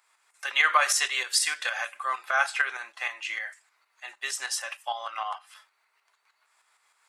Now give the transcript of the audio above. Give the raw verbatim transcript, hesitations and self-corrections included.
The nearby city of Ceuta had grown faster than Tangier, and business had fallen off.